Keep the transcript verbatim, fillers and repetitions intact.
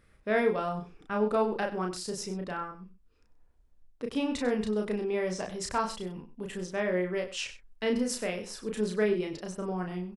Very well, I will go at once to see Madame. The king turned to look in the mirrors at his costume, which was very rich, and his face, which was radiant as the morning.